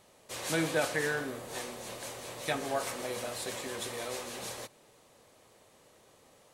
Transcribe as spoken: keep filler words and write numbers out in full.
moved up here and, and come to work for me about six years ago. And